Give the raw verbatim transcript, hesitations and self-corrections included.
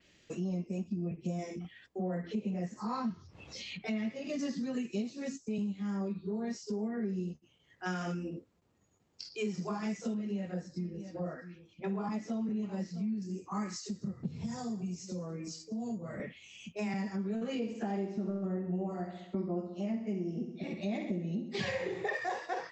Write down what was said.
Ian, thank you again for kicking us off. And I think it's just really interesting how your story um, is why so many of us do this work and why so many of us use the arts to propel these stories forward. And I'm really excited to learn more from both Anthony and Anthony